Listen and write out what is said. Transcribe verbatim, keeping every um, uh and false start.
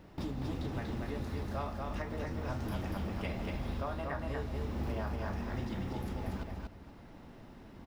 กินไม่กินมากินมาเรื่องก็ก็ท่านก็ท่านก็รับนะครับแก่แก่ก็แนะนำให้พยายามพยายามให้กินไม่กิน